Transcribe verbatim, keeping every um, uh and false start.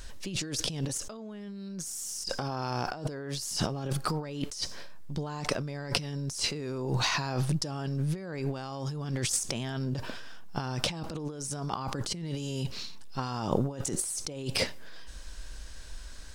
features Candace Owens, uh, others, a lot of great Black Americans who have done very well, who understand uh, capitalism, opportunity, uh, what's at stake.